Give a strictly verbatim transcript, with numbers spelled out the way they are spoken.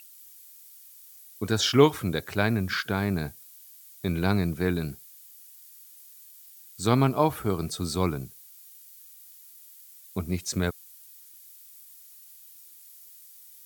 und das Schlurfen der kleinen Steine in langen Wellen. Soll man aufhören zu sollen und nichts mehr